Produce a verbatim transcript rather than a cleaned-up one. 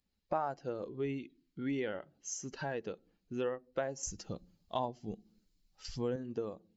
But we were stayed the best of friends.